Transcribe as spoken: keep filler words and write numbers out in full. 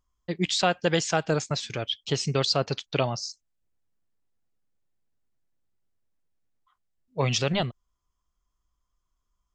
üç saatle beş saat arasında sürer. Kesin dört saate tutturamaz. Oyuncuların yanında.